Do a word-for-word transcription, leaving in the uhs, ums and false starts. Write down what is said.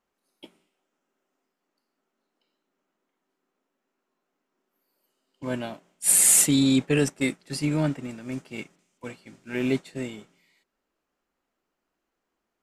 Bueno, sí, pero es que yo sigo manteniéndome en que, por ejemplo, el hecho de